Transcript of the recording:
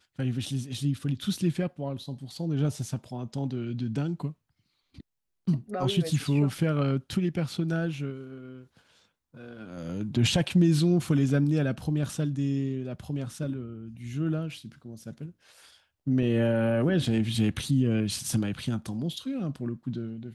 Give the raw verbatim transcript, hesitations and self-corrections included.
Enfin, je les- je les- il faut les, tous les faire pour avoir le cent pour cent. Déjà, ça, ça prend un temps de, de dingue, quoi. Bah oui, ouais, Ensuite, il c'est faut sûr. faire euh, tous les personnages euh, euh, de chaque maison. Il faut les amener à la première salle, des, la première salle euh, du jeu, là. Je sais plus comment ça s'appelle. Mais euh, ouais, j'avais j'avais pris, euh, ça m'avait pris un temps monstrueux hein, pour le coup de, de,